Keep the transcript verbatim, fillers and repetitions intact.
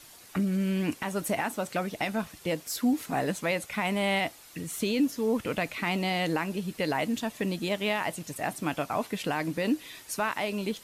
Also zuerst war es, glaube ich, einfach der Zufall. Es war jetzt keine Sehnsucht oder keine lang gehegte Leidenschaft für Nigeria, als ich das erste Mal dort aufgeschlagen bin. Es war eigentlich